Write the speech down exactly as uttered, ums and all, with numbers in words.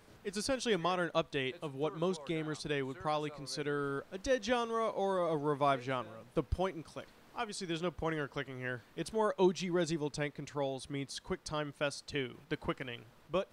It's essentially a modern update of what most gamers today would probably consider a dead genre or a revived genre, the point and click. Obviously, there's no pointing or clicking here. It's more O G Resident Evil tank controls meets Quick Time Fest two, the quickening. But